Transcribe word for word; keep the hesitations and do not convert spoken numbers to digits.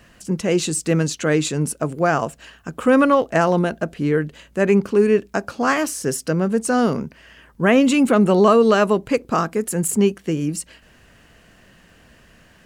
ostentatious demonstrations of wealth, a criminal element appeared that included a class system of its own, ranging from the low-level pickpockets and sneak thieves